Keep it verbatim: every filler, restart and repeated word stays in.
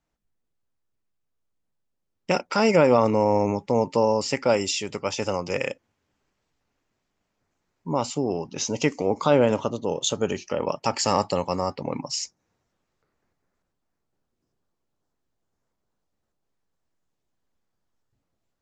いや、海外はあの、もともと世界一周とかしてたので、まあそうですね。結構海外の方と喋る機会はたくさんあったのかなと思います。